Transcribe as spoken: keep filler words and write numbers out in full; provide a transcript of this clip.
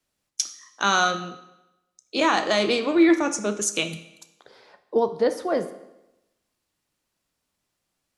Um, yeah, I mean, what were your thoughts about this game? Well, this was